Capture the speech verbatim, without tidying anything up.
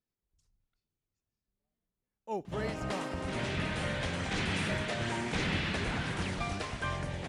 Oh, praise God.